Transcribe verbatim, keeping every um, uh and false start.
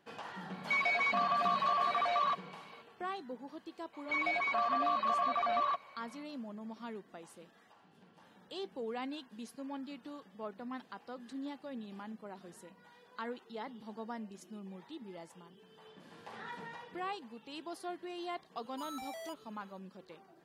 প্ৰায় বহু শতিকা পুৰণি তাহানিৰ বিষ্ণু থান আজিৰ এই মনোমোহা ৰূপ পাইছে। এই পৌৰাণিক বিষ্ণু মন্দিৰটো বৰ্তমান আটক ধুনীয়াকৈ নিৰ্মাণ কৰা হৈছে আৰু ইয়াত ভগৱান বিষ্ণুৰ মূৰ্তি বিৰাজমান। প্ৰায় গোটেই বছৰটোৱে ইয়াত অগণন ভক্তৰ সমাগম ঘটে।